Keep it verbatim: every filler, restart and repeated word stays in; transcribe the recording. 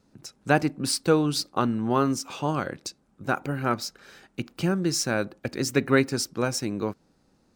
that it bestows on one's heart, that perhaps it can be said it is the greatest blessing of